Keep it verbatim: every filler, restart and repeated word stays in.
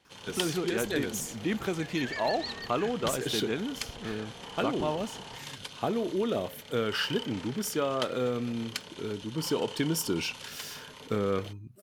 Das das ist, ja, den, den präsentiere ich auch. Hallo, da ist, ist der Dennis. Äh, Hallo. Sag mal was. Hallo Olaf. Äh, Schlitten, du bist ja, ähm, äh, du bist ja optimistisch. Äh,